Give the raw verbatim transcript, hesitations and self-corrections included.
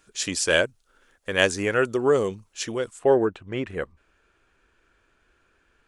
she said, and as he entered the room, she went forward to meet him.